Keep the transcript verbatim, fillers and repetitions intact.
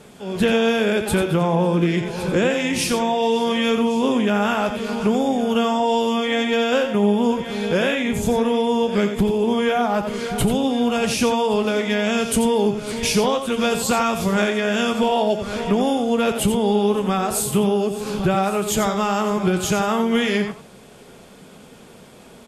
تجالی ای شوی رویت نور آیه نور ای فروغ کویت تور شعله تو شد به صفحه باغ نور تور مسدود در چمن به چمین